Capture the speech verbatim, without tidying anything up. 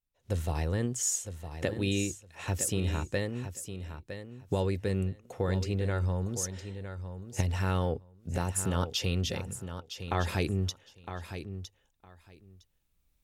the violence, the violence that we have that seen we happen, have seen happen while we've been quarantined we've been in our homes, quarantined in our homes, and how that's and how not changing. That's not changing. Our heightened, our heightened, our heightened